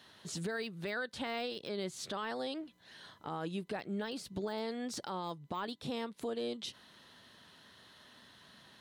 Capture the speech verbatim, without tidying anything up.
It's very verite in its styling. Uh, you've got nice blends of body cam footage.